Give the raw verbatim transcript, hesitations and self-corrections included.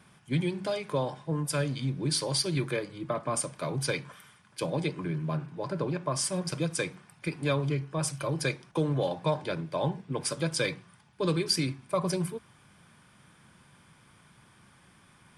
遠遠低過控制議會所需要嘅二百八十九席。左翼聯盟獲得到一百三十一席，極右翼八十九席，共和國人黨六十一席。報道表示，法國政府